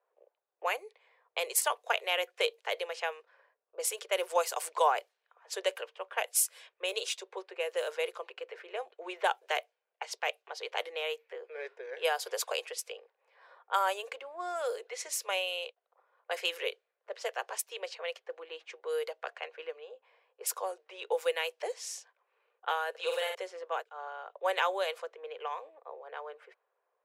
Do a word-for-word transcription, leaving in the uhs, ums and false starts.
one. And it's not quite narrated. Tak ada macam, biasanya kita ada voice of God. So the Kleptocrats managed to pull together a very complicated film without that aspect. Maksudnya tak ada narrator. Narrator eh? Yeah, so that's quite interesting. Uh, yang kedua, this is my my favourite. Tapi saya tak pasti macam mana kita boleh cuba dapatkan filem ni. It's called The Overnighters. Uh, The Overnighters is about uh, one hour and forty minute long. Uh, one hour and fifty